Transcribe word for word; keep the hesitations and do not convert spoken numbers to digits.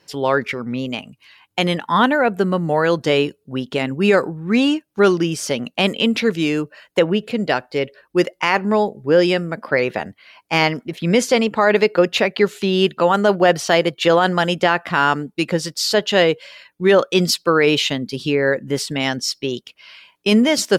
larger meaning. And in honor of the Memorial Day weekend, we are re-releasing an interview that we conducted with Admiral William McRaven. And if you missed any part of it, go check your feed, go on the website at jill on money dot com, because it's such a real inspiration to hear this man speak. In this, the